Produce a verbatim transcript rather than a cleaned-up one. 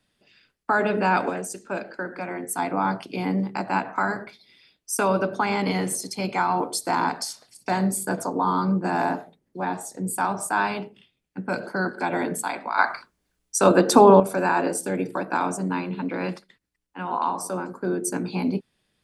Part of that was to put curb gutter and sidewalk in at that park. So the plan is to take out that fence that's along the west and south side and put curb gutter and sidewalk. So the total for that is thirty-four thousand nine hundred, and it will also include some handy